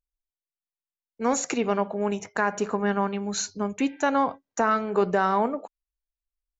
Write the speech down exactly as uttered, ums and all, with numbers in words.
Non scrivono comunicati come Anonymous, non twittano Tango Down